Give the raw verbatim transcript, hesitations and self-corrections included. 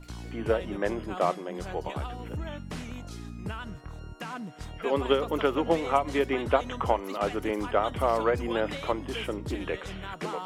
dieser immensen Datenmenge vorbereitet sind. Für unsere Untersuchung haben wir den DATCON, also den Data Readiness Condition Index, genutzt.